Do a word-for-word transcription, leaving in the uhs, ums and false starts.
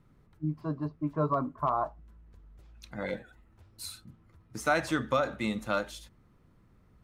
pizza just because I'm caught. All right. Besides your butt being touched,